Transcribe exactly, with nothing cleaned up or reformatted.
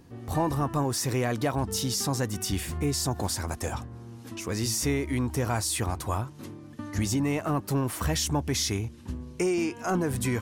Prendre un pain aux céréales garanti sans additifs et sans conservateur. Choisissez une terrasse sur un toit. Cuisinez un thon fraîchement pêché et un œuf dur